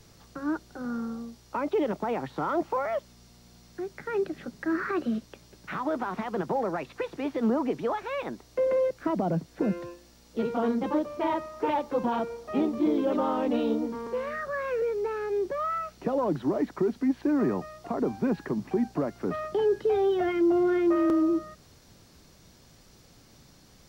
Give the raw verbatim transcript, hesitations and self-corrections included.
Uh-oh. Aren't you going to play our song for us? I kind of forgot it. How about having a bowl of Rice Krispies and we'll give you a hand? How about a foot? It's fun to put Snap, Crackle, Pop into your morning. Now I remember. Kellogg's Rice Krispies cereal, part of this complete breakfast. Into your morning.